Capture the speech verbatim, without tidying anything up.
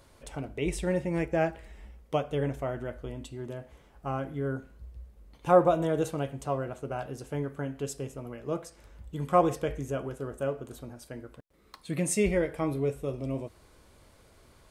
a ton of bass or anything like that, but they're going to fire directly into your there. Uh, your power button there, this one I can tell right off the bat is a fingerprint just based on the way it looks. You can probably spec these out with or without, but this one has fingerprint. So you can see here it comes with the Lenovo